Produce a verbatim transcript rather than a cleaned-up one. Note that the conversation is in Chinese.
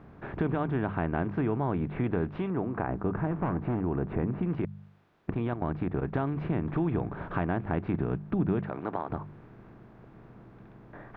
这标志着海南自由贸易区的金融改革开放进入了全新阶段。听央广记者张倩、朱勇、海南台记者杜德成的报道。